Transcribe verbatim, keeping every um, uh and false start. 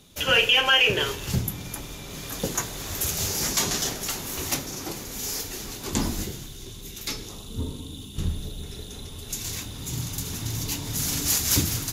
Sonia Marina.